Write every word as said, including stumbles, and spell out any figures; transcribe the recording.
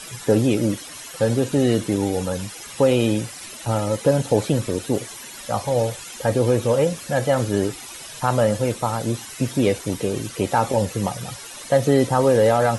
的业务，可能就是比如我们会呃跟投信合作，然后他就会说，哎，那这样子他们会发 E T F 给给大众去买嘛，但是他为了要让